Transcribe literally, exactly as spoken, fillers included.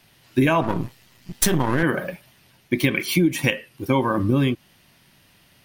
The album, "Temporary", became a huge hit with over a million